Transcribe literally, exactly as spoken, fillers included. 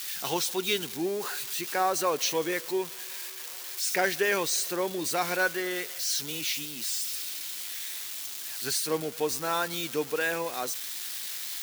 A Hospodin Bůh přikázal člověku, z každého stromu zahrady smíš jíst. Ze stromu poznání dobrého a